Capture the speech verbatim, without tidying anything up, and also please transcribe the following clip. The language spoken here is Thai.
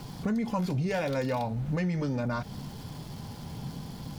ไม่มีความสุขที่อะไรระยองไม่มีมึงอะนะ